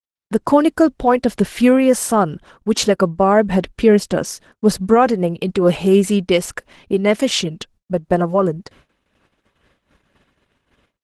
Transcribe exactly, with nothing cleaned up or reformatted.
The conical point of the furious sun, which like a barb had pierced us, was broadening into a hazy disk, inefficient but benevolent.